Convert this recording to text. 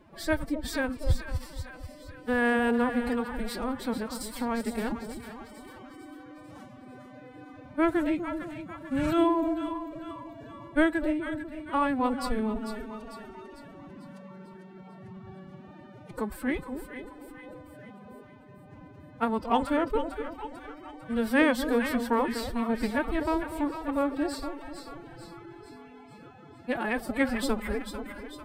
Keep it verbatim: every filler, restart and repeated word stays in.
seventy percent. Uh, no, we cannot pick out, so let's try it again. Burgundy. No. Burgundy. I want to. Become free. I want Antwerpen. Nevers goes to France. He will be happy about, about this. Yeah, I have to give him something.